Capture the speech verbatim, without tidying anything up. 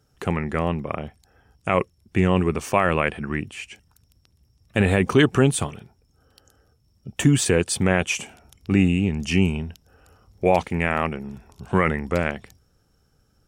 come and gone by, out beyond where the firelight had reached. And it had clear prints on it. Two sets matched Lee and Jean, walking out and running back.